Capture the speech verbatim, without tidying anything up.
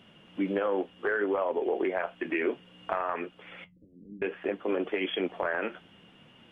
we know very well about what we have to do. Um, this implementation plan